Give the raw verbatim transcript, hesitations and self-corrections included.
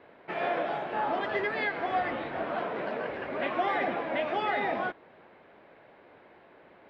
Look in your ear, Corey! Hey, Corey! Hey, Corey!